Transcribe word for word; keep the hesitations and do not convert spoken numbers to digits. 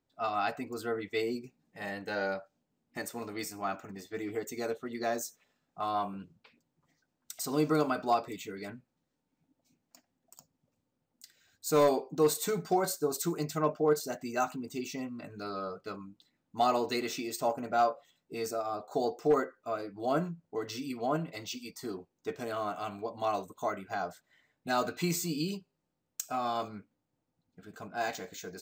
uh, I think was very vague, and uh, hence one of the reasons why I'm putting this video here together for you guys. Um, so let me bring up my blog page here again. So those two ports, those two internal ports that the documentation and the, the model data sheet is talking about is uh, called port uh, one or G E one and G E two, depending on, on what model of the card you have. Now the P C E, um, if we come, actually I can show this